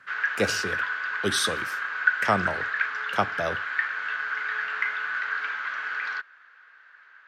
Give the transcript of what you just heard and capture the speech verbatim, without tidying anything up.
gellir, oesoedd, canol, cabel.